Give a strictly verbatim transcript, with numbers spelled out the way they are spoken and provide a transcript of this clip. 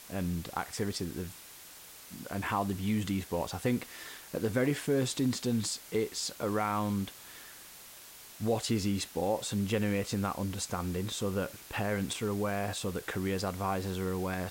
and activity that they've and how they've used esports. I think at the very first instance, it's around what is esports and generating that understanding so that parents are aware, so that careers advisors are aware,